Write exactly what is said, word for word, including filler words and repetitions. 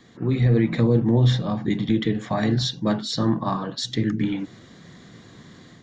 We have recovered most of the deleted files, but some are still being